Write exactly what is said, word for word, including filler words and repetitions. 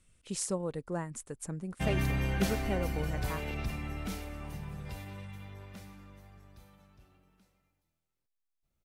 He saw at a glance that something fatal, irreparable had happened.